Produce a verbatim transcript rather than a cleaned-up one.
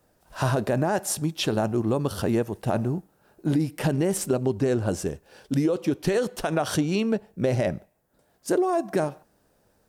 ההגנה העצמית שלנו לא מחייב אותנו להיכנס למודל הזה, להיות יותר תנ"כיים מהם. זה לא האתגר.